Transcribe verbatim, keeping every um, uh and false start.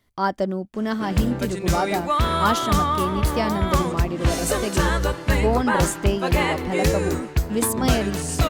ಆತನು ಪುನಃ ಹಿಂತಿರುಗುವಾಗ ಆಶ್ರಮಕ್ಕೆ ನಿತ್ಯಾನಂದರು ಮಾಡಿರುವ ರಸ್ತೆಗೆ ಗೋಂಡ್ ರಸ್ತೆ ಎನ್ನುವ ಫಲಕವು ವಿಸ್ಮಯರೀತಿ